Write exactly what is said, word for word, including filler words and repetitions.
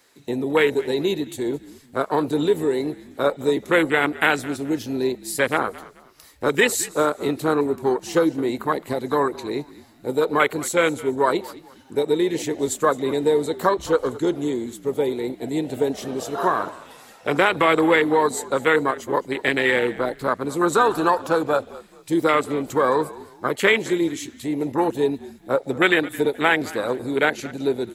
in the way that they needed to uh, on delivering uh, the programme as was originally set out. Uh, this uh, internal report showed me quite categorically uh, that my concerns were right, that the leadership was struggling and there was a culture of good news prevailing and the intervention was required. And that, by the way, was uh, very much what the N A O backed up. And as a result, in October two thousand twelve, I changed the leadership team and brought in uh, the brilliant Philip Langsdale, who had actually delivered